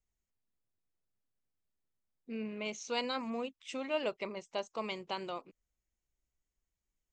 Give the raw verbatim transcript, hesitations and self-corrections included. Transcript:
Me suena muy chulo lo que me estás comentando.